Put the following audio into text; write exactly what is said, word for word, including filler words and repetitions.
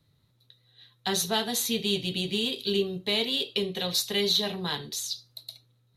Es va decidir dividir l'imperi entre els tres germans.